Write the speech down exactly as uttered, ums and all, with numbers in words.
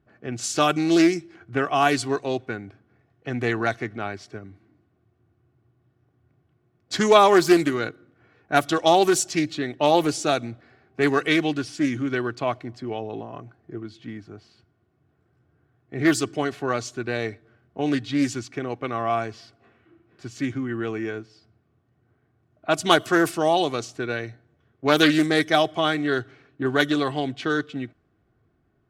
And suddenly their eyes were opened and they recognized him. Two hours into it, after all this teaching, all of a sudden, they were able to see who they were talking to all along. It was Jesus. And here's the point for us today. Only Jesus can open our eyes to see who he really is. That's my prayer for all of us today. Whether you make Alpine your, your regular home church and you